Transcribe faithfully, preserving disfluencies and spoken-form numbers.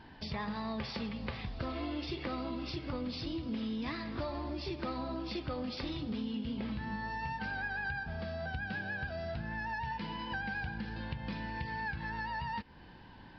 小喜，恭喜恭喜恭喜你呀！恭喜恭喜恭喜你！